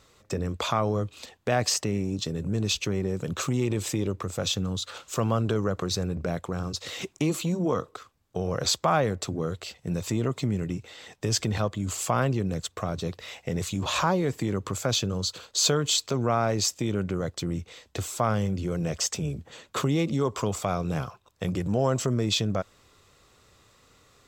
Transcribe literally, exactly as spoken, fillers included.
and empower backstage and administrative and creative theater professionals from underrepresented backgrounds. If you work or aspire to work in the theater community, this can help you find your next project. And if you hire theater professionals, search the Rise Theater Directory to find your next team. Create your profile now and get more information by